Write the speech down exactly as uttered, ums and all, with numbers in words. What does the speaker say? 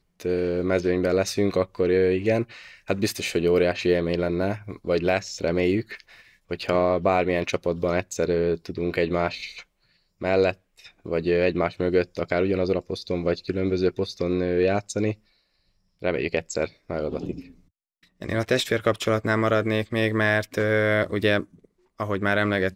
mezőnyben leszünk, akkor igen, hát biztos, hogy óriási élmény lenne, vagy lesz, reméljük, hogyha bármilyen csapatban egyszer tudunk egymás mellett, vagy egymás mögött, akár ugyanazon a poszton, vagy különböző poszton játszani. Reméljük egyszer megadatik. Én a testvérkapcsolatnál maradnék még, mert uh, ugye, ahogy már emlegettük,